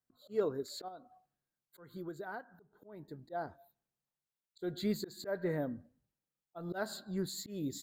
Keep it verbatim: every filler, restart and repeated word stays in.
heal his son, for he was at the point of death. So Jesus said to him, "Unless you cease